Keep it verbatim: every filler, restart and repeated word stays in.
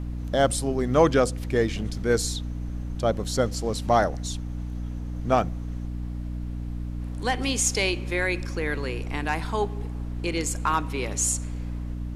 absolutely no justification to this type of senseless violence. None. Let me state very clearly, and I hope it is obvious,